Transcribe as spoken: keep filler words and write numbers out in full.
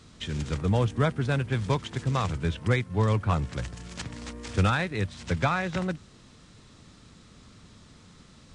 of the most representative books to come out of this great world conflict. Tonight, it's The Guys on the...